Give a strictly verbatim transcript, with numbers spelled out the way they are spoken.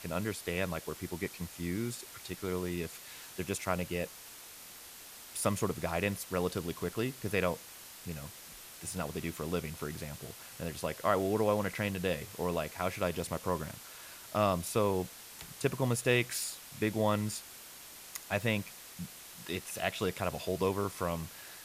can understand like where people get confused, particularly if they're just trying to get some sort of guidance relatively quickly, because they don't, you know, this is not what they do for a living, for example. And they're just like, all right, well, what do I want to train today? Or like, how should I adjust my program? Um, so typical mistakes, big ones. I think it's actually kind of a holdover from